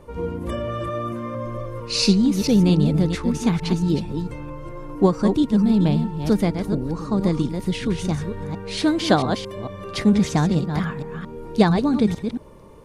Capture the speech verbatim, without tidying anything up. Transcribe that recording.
十一岁那年的初夏之夜，我和弟弟妹妹坐在土屋后的李子树下，双手撑着小脸蛋儿，仰望着天。